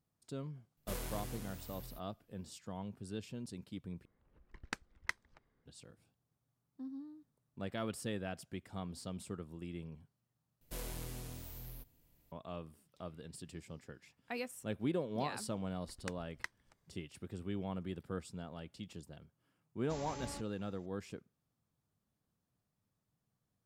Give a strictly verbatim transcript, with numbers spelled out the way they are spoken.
system of propping ourselves up in strong positions and keeping people to serve. Mm-hmm. Like, I would say that's become some sort of leading of of the institutional church. I guess. Like, we don't want yeah. someone else to, like, teach because we want to be the person that, like, teaches them. We don't want necessarily another worship